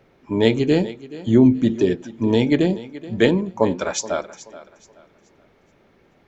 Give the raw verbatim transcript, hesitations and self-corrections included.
negre i un pitet negre ben contrastat.